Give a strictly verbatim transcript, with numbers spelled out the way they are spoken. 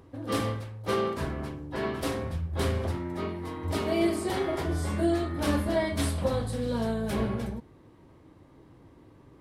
This is the perfect spot to love.